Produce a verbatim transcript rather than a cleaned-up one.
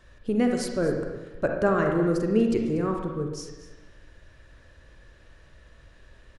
He never spoke, but died almost immediately afterwards.